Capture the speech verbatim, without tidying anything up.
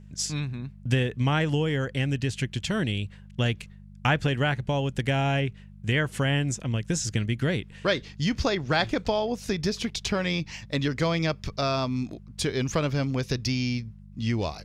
Mm-hmm. The my lawyer and the district attorney, like, I played racquetball with the guy. They're friends. I'm like, this is going to be great. Right. You play racquetball with the district attorney, and you're going up um, to in front of him with a D U I.